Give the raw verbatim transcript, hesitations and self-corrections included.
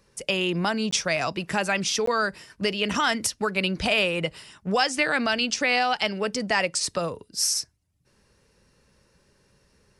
a money trail? Because I'm sure Liddy and Hunt were getting paid. Was there a money trail, and what did that expose?